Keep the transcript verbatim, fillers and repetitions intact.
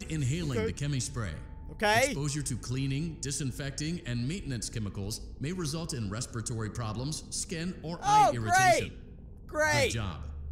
Inhaling okay. the chemi-spray. Okay. Exposure to cleaning, disinfecting, and maintenance chemicals may result in respiratory problems, skin, or oh, eye irritation. Great. Great. Good job.